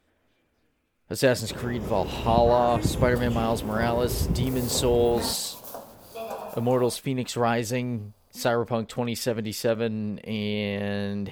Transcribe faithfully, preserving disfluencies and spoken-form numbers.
Assassin's Creed Valhalla, Spider-Man Miles Morales, Demon's Souls, Immortals Phoenix Rising, Cyberpunk twenty seventy-seven, and